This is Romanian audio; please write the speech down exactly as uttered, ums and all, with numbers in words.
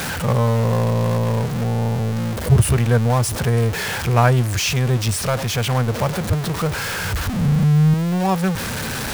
cursurile noastre live și înregistrate și așa mai departe, pentru că nu avem